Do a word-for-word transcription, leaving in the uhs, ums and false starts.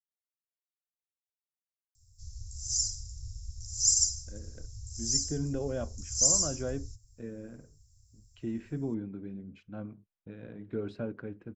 E, müziklerini de o yapmış falan. Acayip e, keyifli bir oyundu benim için. Hem e, görsel kalite